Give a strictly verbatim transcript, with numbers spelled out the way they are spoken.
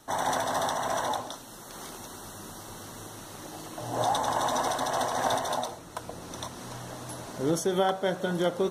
Aí você vai apertando de acordo